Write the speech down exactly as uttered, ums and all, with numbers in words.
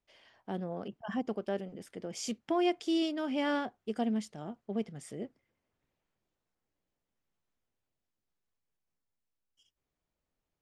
あの、一回入ったことあるんですけど、七宝焼きの部屋行かれました？覚えてます？